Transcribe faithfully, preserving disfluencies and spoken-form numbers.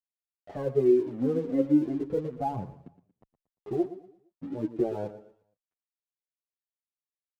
has a really edgy independent vibe. Cool? Like, uh,